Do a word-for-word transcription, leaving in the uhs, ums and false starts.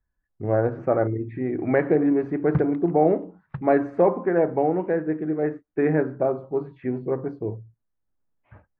Não é necessariamente. O mecanismo em si pode ser muito bom, mas só porque ele é bom não quer dizer que ele vai ter resultados positivos para a pessoa.